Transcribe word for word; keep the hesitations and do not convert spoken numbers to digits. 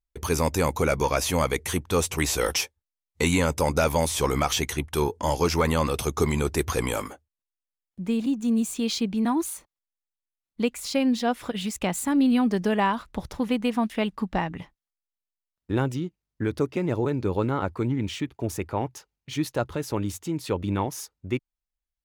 Présenté en collaboration avec Cryptost Research. Ayez un temps d'avance sur le marché crypto en rejoignant notre communauté premium. Délit d'initié chez Binance? L'exchange offre jusqu'à cinq millions de dollars pour trouver d'éventuels coupables. Lundi, le token R O N de Ronin a connu une chute conséquente, juste après son listing sur Binance, dès